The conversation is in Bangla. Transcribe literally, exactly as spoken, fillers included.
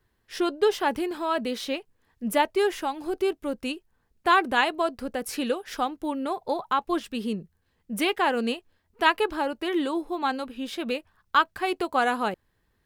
সদ্য স্বাধীন হওয়া দেশে জাতীয় সংহতির প্রতি তাঁর দায়বদ্ধতা ছিল সম্পূর্ণ ও আপোসবিহীন, যে কারণে তাঁকে ভারতের লৌহ মানব হিসেবে আখ্যায়িত করা হয়।